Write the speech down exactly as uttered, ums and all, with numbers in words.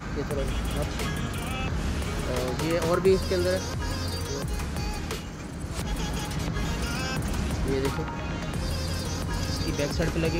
ये थोड़ा ये और भी इसके अंदर है, ये देखो इसकी बैक साइड पे लगी